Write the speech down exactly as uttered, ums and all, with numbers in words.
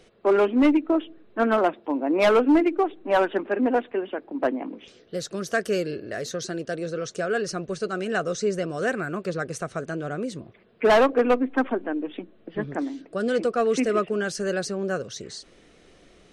Con los médicos no nos las pongan, ni a los médicos ni a las enfermeras que les acompañamos. Les consta que a esos sanitarios de los que habla les han puesto también la dosis de Moderna, ¿no? Que es la que está faltando ahora mismo. Claro que es lo que está faltando, sí, exactamente. Uh-huh. ¿Cuándo sí. le tocaba a usted sí, vacunarse sí. de la segunda dosis?